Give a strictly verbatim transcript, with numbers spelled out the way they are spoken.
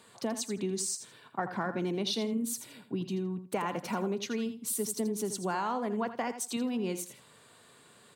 us reduce our carbon emissions. We do data telemetry systems as well. And what that's doing is